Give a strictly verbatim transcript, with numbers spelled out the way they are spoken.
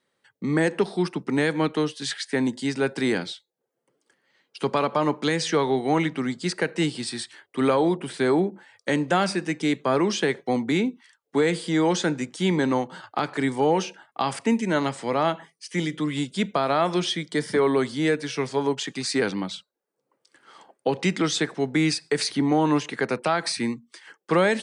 μέτοχους του πνεύματος της χριστιανικής λατρείας. Στο παραπάνω πλαίσιο αγωγών λειτουργικής κατήχησης του λαού του Θεού εντάσσεται και η παρούσα εκπομπή που έχει ως αντικείμενο ακριβώς αυτήν την αναφορά στη λειτουργική παράδοση και θεολογία της Ορθόδοξης Εκκλησίας μας. Ο τίτλος της εκπομπής «Ευσχημόνος και κατατάξιν» προέρχεται